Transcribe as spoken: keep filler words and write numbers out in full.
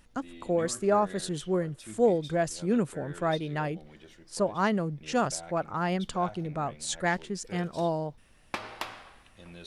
Of course, the officers were in full dress uniform Friday night, so I know just what I am talking about, scratches and all.